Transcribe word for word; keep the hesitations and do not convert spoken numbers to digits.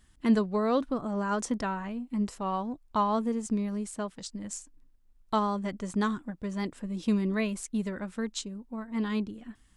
and the world will allow to die and fall all that is merely selfishness, all that does not represent for the human race either a virtue or an idea.